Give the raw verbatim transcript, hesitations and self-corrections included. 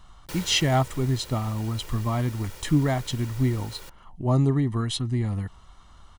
Each shaft with its dial was provided with two ratcheted wheels, one the reverse of the other.